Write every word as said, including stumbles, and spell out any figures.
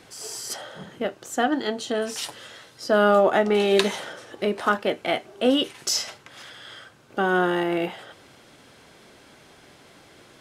Yep, seven inches. So I made a pocket at eight by